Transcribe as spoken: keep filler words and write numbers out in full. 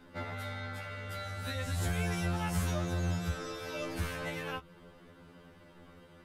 There's a dream in my soul.